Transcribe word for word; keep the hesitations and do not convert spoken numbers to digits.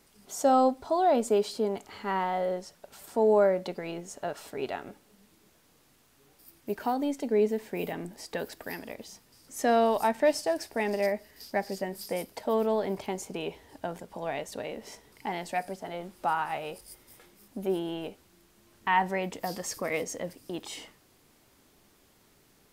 So polarization has four degrees of freedom. We call these degrees of freedom Stokes parameters. So our first Stokes parameter represents the total intensity of the polarized waves, and is represented by the average of the squares of each